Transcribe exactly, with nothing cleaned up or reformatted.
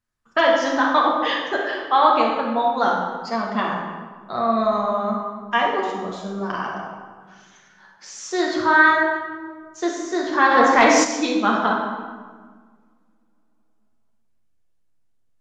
知道，把我给问懵了。想想看，嗯，还有什么是辣的？四川是四川的菜系吗？